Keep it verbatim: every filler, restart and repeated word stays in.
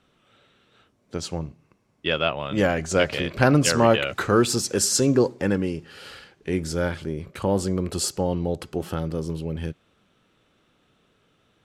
This one. Yeah, that one. Yeah, exactly. Okay, Penance Mark curses a single enemy. Exactly. Causing them to spawn multiple phantasms when hit.